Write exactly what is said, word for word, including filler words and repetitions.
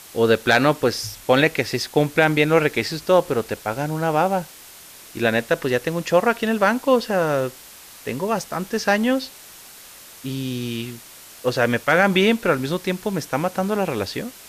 O de plano, pues ponle que sí cumplan bien los requisitos y todo, pero te pagan una baba. Y la neta, pues ya tengo un chorro aquí en el banco, o sea, tengo bastantes años. Y, o sea, me pagan bien, pero al mismo tiempo me está matando la relación.